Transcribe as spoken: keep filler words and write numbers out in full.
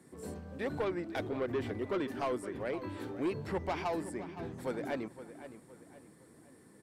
Do you call it accommodation? You call it housing, right? We need proper housing for the animal.